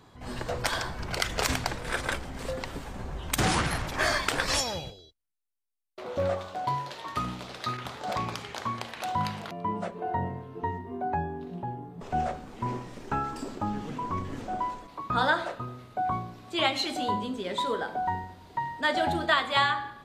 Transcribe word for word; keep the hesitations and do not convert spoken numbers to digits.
好了，既然事情已经结束了，那就祝大家